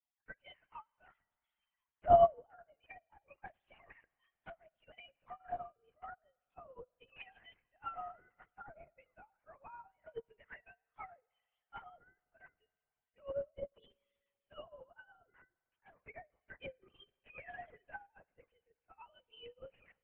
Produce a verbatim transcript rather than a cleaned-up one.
Forget about them. Go learn the answer question. The Q and A tomorrow. You are this host, and um, I'm sorry I've been gone for a while. You know, this isn't my best part. Um, but I'm just still busy. So um, I hope you guys will forgive me, and uh, big kisses to all of you. And